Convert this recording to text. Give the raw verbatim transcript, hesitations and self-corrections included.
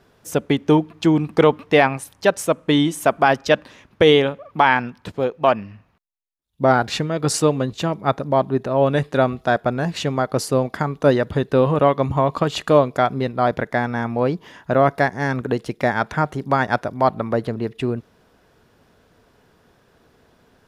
สปีตุกจูนกรบเตียงจัดสปีสบายจัดเปลบานเถื่อบอนบาทชิมากระทรวงบรรจบอัตบอดวิดีโอในตรมแต่ปนักชิมากระทรวงคำเตยภัยตัวรอกำหอข้อชิโกงการเมียนดอยประการนามวยรอการอ่านกระดิจิกาอัตถาธิบายอัตบอดดำใบจำเรียบจูน